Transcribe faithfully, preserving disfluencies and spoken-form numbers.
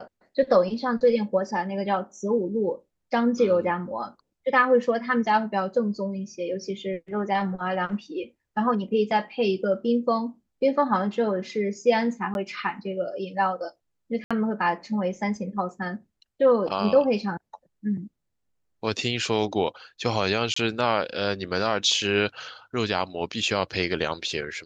就抖音上最近火起来那个叫子午路张记肉夹馍，就大家会说他们家会比较正宗一些，尤其是肉夹馍啊凉皮，然后你可以再配一个冰峰，冰峰好像只有是西安才会产这个饮料的，因为他们会把它称为三秦套餐，就你都可以尝。嗯，我听说过，就好像是那儿呃，你们那儿吃肉夹馍必须要配一个凉皮，是